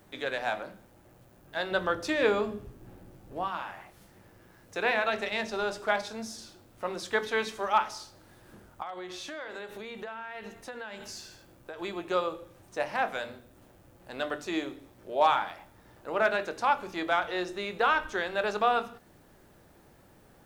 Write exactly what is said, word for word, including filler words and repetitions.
you go to heaven? And number two, why? Today, I'd like to answer those questions from the Scriptures for us. Are we sure that if we died tonight, that we would go to heaven? And number two, why? And what I'd like to talk with you about is the doctrine that is above